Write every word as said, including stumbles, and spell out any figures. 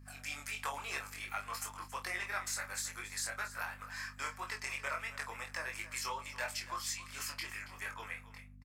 Vi invito a unirvi al nostro gruppo Telegram Cyber Security Cybercrime, dove potete liberamente commentare gli episodi, darci consigli o suggerire nuovi argomenti.